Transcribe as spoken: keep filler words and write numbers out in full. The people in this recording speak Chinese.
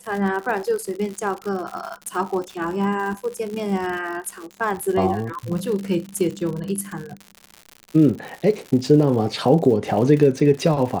餐啊，不然就随便叫个呃炒粿条呀、福建面啊、炒饭之类的，然后我就可以解决我们的一餐了。嗯，哎，你知道吗？炒粿条这个这个叫法